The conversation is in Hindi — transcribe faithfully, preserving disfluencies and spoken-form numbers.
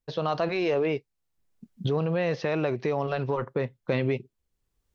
सुना था कि अभी जून में सेल लगती है ऑनलाइन पोर्ट पे कहीं भी।